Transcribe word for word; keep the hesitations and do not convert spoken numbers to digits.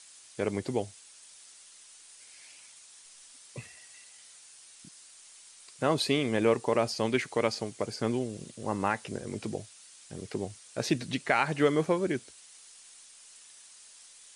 Era muito bom. Não, sim, melhora o coração, deixa o coração parecendo um, uma máquina, é muito bom. É muito bom. Assim, de cardio é meu favorito.